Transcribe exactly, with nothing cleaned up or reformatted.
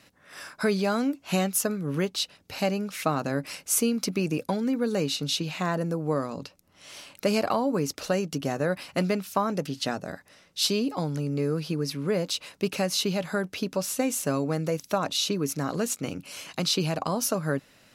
Her young, handsome, rich, petting father seemed to be the only relation she had in the world. They had always played together and been fond of each other. She only knew he was rich because she had heard people say so when they thought she was not listening, and she had also heard